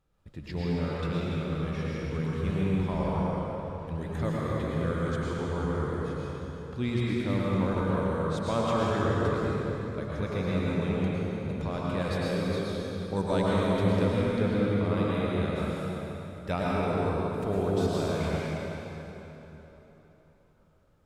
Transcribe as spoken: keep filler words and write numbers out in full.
To join our team in the mission to bring healing power and recovery to America's poor areas. Please become part of our sponsor hero by clicking on the link in the podcast notes or by going to w w w dot i n a f dot org forward slash